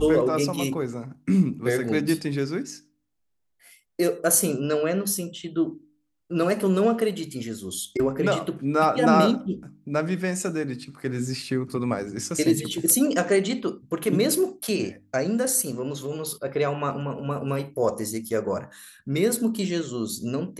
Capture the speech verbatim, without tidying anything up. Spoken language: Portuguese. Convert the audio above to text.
perguntar alguém só uma que coisa. Você acredita pergunte. em Jesus? Eu, assim, não é no sentido. Não é que eu não acredito em Jesus. Eu Não, acredito na, na, piamente na vivência dele, tipo, que ele existiu e tudo mais. Isso que ele assim, existe. tipo, Sim, acredito, porque mesmo que, ainda assim, vamos, vamos a criar uma, uma, uma, uma hipótese aqui agora. Mesmo que Jesus não